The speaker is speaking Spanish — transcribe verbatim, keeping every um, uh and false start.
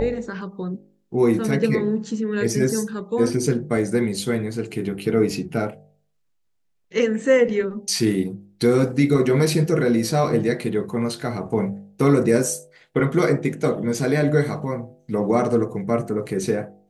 es a Japón. Uy, O sea, me ¿sabes llama qué? muchísimo la Ese atención es, ese Japón. es el país de mis sueños, el que yo quiero visitar. En serio. Sí, yo digo, yo me siento realizado el día que yo conozca Japón. Todos los días, por ejemplo, en TikTok me sale algo de Japón, lo guardo, lo comparto, lo que sea.